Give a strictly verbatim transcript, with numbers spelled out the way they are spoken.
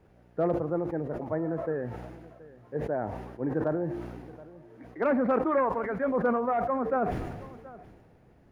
todas las personas que nos acompañan este, esta bonita tarde. Gracias, Arturo, porque el tiempo se nos va. ¿Cómo estás?